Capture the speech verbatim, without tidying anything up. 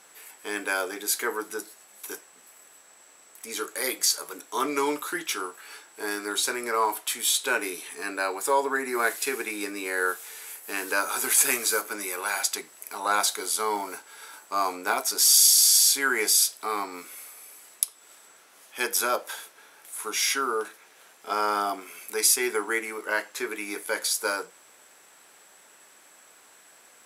and uh, they discovered that, that these are eggs of an unknown creature, and they're sending it off to study. And uh, with all the radioactivity in the air and uh, other things up in the Alaska, Alaska zone, um, that's a serious um, heads up for sure. Um, they say the radioactivity affects the